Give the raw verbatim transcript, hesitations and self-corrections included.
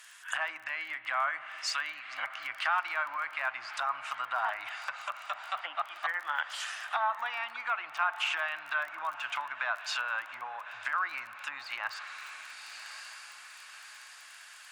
Hey, there you go. See, your, your cardio workout is done for the day. Thank you very much. Uh, Leanne, you got in touch and uh, you wanted to talk about uh, your very enthusiastic